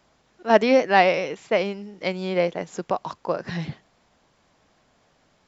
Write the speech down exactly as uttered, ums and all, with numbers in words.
but did you like set in any that is like super awkward kind